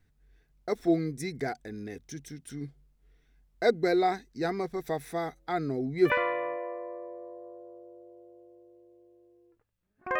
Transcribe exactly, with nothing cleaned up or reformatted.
Eƒo ŋdi ga ene tututu. Egbe la, yame ƒe fafa anɔ wuie